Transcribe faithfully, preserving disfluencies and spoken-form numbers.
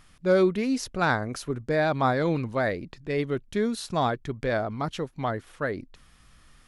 Though these planks would bear my own weight, they were too slight to bear much of my freight.